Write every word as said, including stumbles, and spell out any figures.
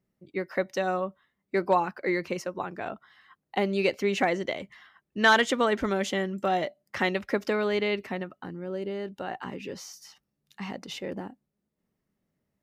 your crypto, your guac, or your queso blanco, and you get three tries a day. Not a Chipotle promotion, but kind of crypto related, kind of unrelated, but I just I had to share that.